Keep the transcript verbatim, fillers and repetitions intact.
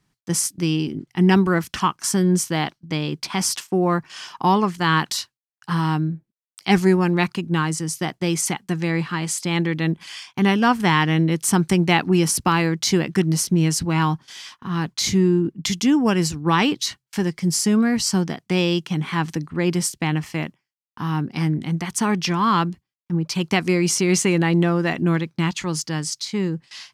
the, the a number of toxins that they test for, all of that, um, everyone recognizes that they set the very highest standard. And and I love that. And it's something that we aspire to at Goodness Me as well, uh, to, to do what is right for the consumer so that they can have the greatest benefit. Um, and, and that's our job. And we take that very seriously. And I know that Nordic Naturals does too.